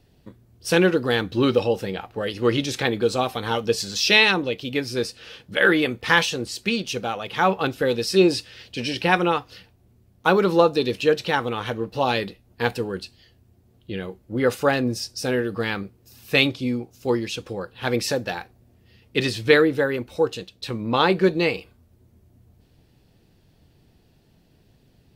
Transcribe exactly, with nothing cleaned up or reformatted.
Senator Graham blew the whole thing up, where he, where he just kind of goes off on how this is a sham. Like, he gives this very impassioned speech about like how unfair this is to Judge Kavanaugh. I would have loved it if Judge Kavanaugh had replied afterwards, you know, we are friends, Senator Graham. Thank you for your support. Having said that, it is very, very important to my good name